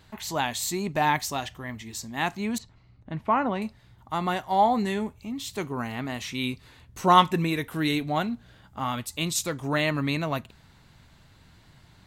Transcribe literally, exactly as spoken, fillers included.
backslash C backslash Graham Jason Matthews. And finally, on my all-new Instagram, as she prompted me to create one, um, it's Instagram Ramina, like